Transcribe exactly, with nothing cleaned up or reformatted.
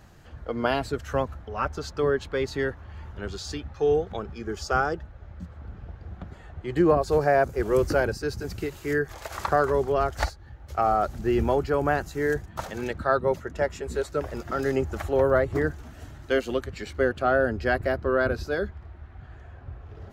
A massive trunk, lots of storage space here, and there's a seat pull on either side. You do also have a roadside assistance kit here, cargo blocks, uh, the Mojo mats here, and then the cargo protection system. And underneath the floor right here, there's a look at your spare tire and jack apparatus there.